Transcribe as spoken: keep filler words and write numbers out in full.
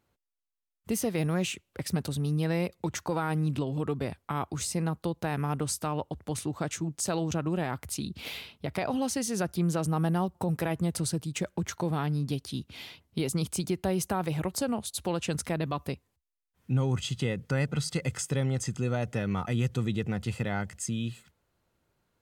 Ty se věnuješ, jak jsme to zmínili, očkování dlouhodobě a už si na to téma dostal od posluchačů celou řadu reakcí. Jaké ohlasy si zatím zaznamenal konkrétně, co se týče očkování dětí? Je z nich cítit ta jistá vyhrocenost společenské debaty? No určitě, to je prostě extrémně citlivé téma a je to vidět na těch reakcích.